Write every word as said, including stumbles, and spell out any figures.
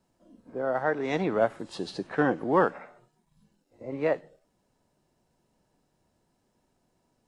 there are hardly any references to current work. And yet,